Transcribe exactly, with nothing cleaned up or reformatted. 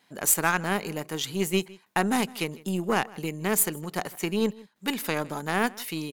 أسرعنا إلى تجهيز أماكن إيواء للناس المتأثرين بالفيضانات في